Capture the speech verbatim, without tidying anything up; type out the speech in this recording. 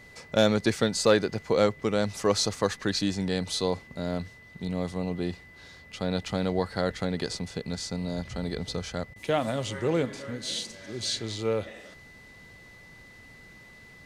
Um, a different side that they put out, but um, for us, our first pre-season game, so um, you know everyone will be trying to trying to work hard, trying to get some fitness, and uh, trying to get themselves sharp. Carlton House is brilliant. It's this is. Uh,